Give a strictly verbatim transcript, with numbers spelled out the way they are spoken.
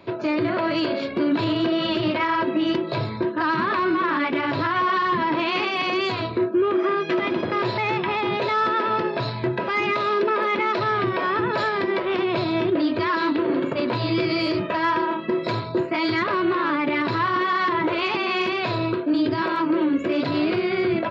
चलो इश्क मेरा भी काम आ रहा है, मोहब्बत का पहला पैगाम आ रहा है, निगाहों से दिल का सलाम आ रहा है, निगाहों से दिल